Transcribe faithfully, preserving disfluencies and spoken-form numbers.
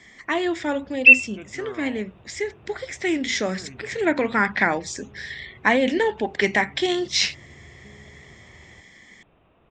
Aí eu falo com ele assim, você não vai levar... Você... Por que, que você tá indo de shorts? Por que, que você não vai colocar uma calça? Aí ele, não, pô, porque tá quente.